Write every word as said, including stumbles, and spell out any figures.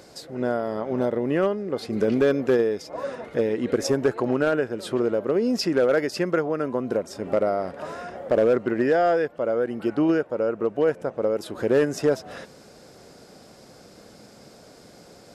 Una, una reunión, los intendentes eh, y presidentes comunales del sur de la provincia, y la verdad que siempre es bueno encontrarse para, para ver prioridades, para ver inquietudes, para ver propuestas, para ver sugerencias.